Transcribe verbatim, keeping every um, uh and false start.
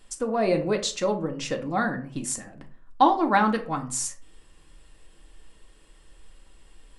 "It's the way in which children should learn," he said, all around at once.